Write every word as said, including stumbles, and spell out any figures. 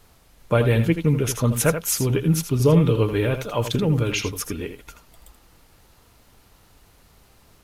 Bei der Entwicklung des Konzepts wurde insbesondere Wert auf den Umweltschutz gelegt.